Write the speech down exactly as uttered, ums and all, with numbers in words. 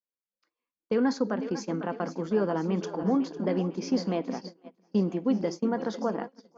Té una superfície amb repercussió d'elements comuns de vint-i-sis metres, vint-i-vuit decímetres quadrats.